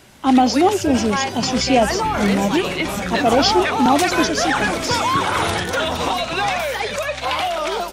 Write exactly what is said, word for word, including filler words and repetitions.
Amb els nous usos associats al mòbil, apareixen noves necessitats.